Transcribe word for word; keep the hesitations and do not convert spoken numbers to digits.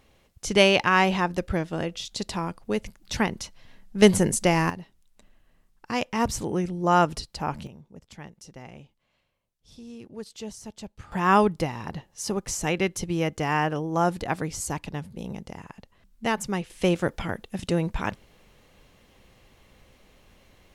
Today I have the privilege to talk with Trent, Vincent's dad. I absolutely loved talking with Trent today. He was just such a proud dad, so excited to be a dad, loved every second of being a dad. That's my favorite part of doing podcasts.